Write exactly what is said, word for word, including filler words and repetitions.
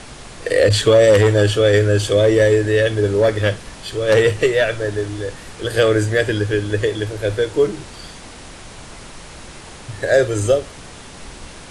شوية هنا شوية هنا، شوية يعمل الواجهة، شوية يعمل ال- الخوارزميات اللي في ال- اللي في الخلفية كله. ايوه بالظبط.